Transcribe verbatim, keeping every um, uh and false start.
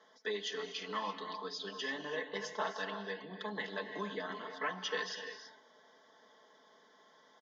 Specie oggi nota di questo genere è stata rinvenuta nella Guyana francese.